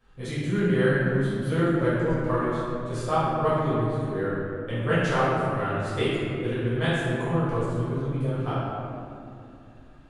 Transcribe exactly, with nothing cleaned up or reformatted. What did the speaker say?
As he drew near, he was observed by both parties to stop abruptly in his career, and wrench out of the ground a stake that had been meant for the corner post of a newly begun hut.